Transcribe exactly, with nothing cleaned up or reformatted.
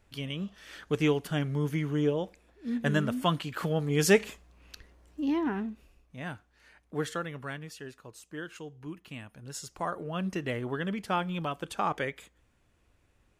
beginning with the old-time movie reel, mm-hmm. and then the funky, cool music. Yeah. Yeah. We're starting a brand new series called Spiritual Boot Camp, and this is part one today. We're going to be talking about the topic,